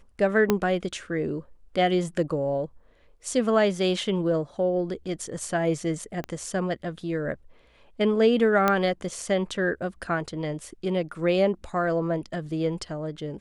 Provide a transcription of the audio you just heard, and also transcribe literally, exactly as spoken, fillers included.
governed by the true. That is the goal. Civilization will hold its assizes at the summit of Europe, and later on at the center of continents in a grand parliament of the intelligence.